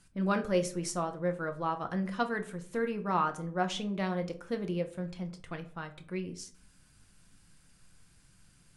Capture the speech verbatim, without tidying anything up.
In one place, we saw the river of lava uncovered for thirty rods and rushing down a declivity of from ten to twenty-five degrees.